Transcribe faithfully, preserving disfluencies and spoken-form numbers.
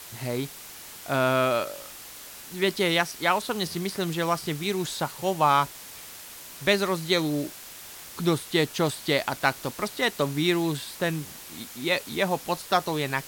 Hej. Uh, viete, ja, ja osobne si myslím, že vlastne vírus sa chová bez rozdielu, kto ste, čo ste a takto. Proste je to vírus, ten, je, jeho podstatou je na